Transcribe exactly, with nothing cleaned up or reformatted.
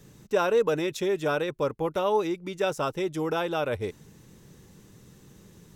ત્યારે બને છે જ્યારે પરપોટાઓ એકબીજા સાથે જોડાયેલા રહે.